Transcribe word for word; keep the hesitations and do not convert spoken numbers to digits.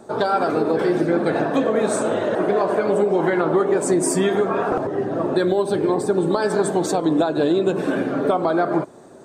Cara do atendimento aqui, tudo isso porque nós temos um governador que é sensível, demonstra que nós temos mais responsabilidade ainda, trabalhar por